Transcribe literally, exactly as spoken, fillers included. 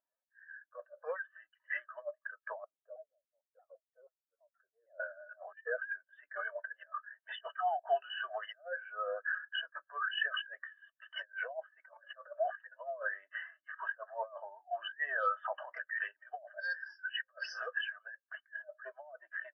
Quant à Paul, c'est une vieille gloire du club Torah-Vital, un ancien master qui va entraîner la recherche de ces curieux montagnards. Mais surtout, au cours de ce voyage, ce que Paul cherche à expliquer aux gens, c'est qu'en matière d'amour, finalement, il faut savoir oser sans trop calculer. Mais bon, enfin, je ne suis pas philosophe, je m'explique simplement à des critères